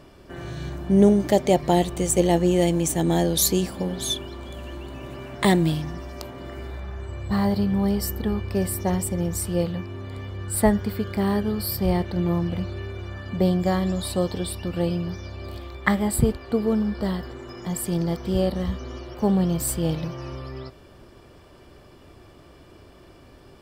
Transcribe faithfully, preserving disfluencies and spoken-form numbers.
nunca te apartes de la vida de mis amados hijos. Amén. Padre nuestro que estás en el cielo, santificado sea tu nombre. Venga a nosotros tu reino. Hágase tu voluntad, así en la tierra como en el cielo.